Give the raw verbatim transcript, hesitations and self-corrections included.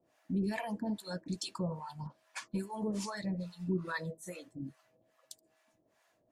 Bigarren kantua kritikoagoa da, egungo egoeraren inguruan hitz egiten du.